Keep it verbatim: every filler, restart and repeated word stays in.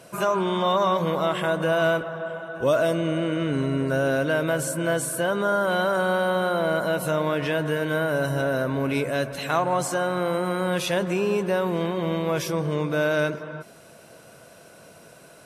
الله أحدا وأنا لمسنا السماء فوجدناها ملئت حرسا شديدا وشهبا